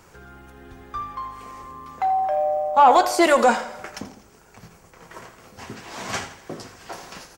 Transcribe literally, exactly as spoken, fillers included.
А, вот Серега.